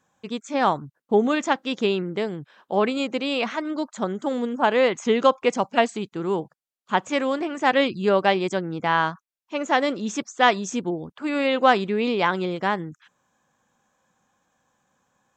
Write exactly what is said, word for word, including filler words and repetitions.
일기체험, 보물찾기 게임 등 어린이들이 한국 전통 문화를 즐겁게 접할 수 있도록 다채로운 행사를 이어갈 예정입니다. 행사는 이십사, 이십오 토요일과 일요일 양일간